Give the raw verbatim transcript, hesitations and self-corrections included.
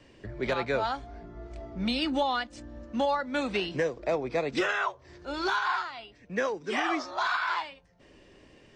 We gotta Papa, go. Me want more movie. No, oh, we gotta go. You lie! No, the you movie's... lie!